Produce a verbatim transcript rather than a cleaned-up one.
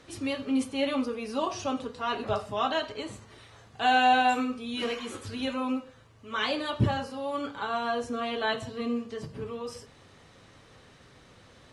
Das Ministerium sowieso schon total überfordert ist, ähm, die Registrierung meiner Person als neue Leiterin des Büros